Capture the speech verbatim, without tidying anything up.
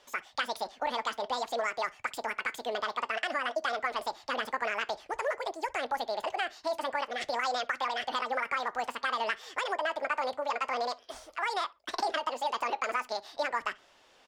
Käsiksi Urheilukästin playoff-simulaatio kaksituhattakaksikymmentä, eli katsotaan N H L:n itäinen konferenssi, käydään se kokonaan läpi. Mutta mulla on kuitenkin jotain positiivista. Nyt kun nämä Heiskasen koirat me nähtiin, Laineen Pate oli nähty Herran Jumala Kaivopuistossa kävelyllä. Laine muuten näytti, kun mä katsoin niitä kuvia, mä katsoin, niin Laine ei näyttänyt siltä, että se on hyppäämässä askiin ihan kohta.